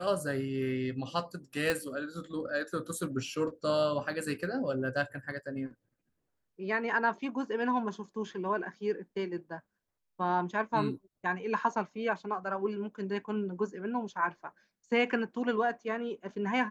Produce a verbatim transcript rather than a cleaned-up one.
اه زي محطة جاز وقالت له قالت له اتصل بالشرطة وحاجة زي كده، ولا ده كان حاجة تانية؟ يعني انا في جزء منهم ما شفتوش، اللي هو الاخير التالت ده. فمش عارفه امم. يعني ايه اللي حصل فيه عشان اقدر اقول ممكن ده يكون جزء منه، مش عارفه. بس هي كانت طول الوقت يعني في النهايه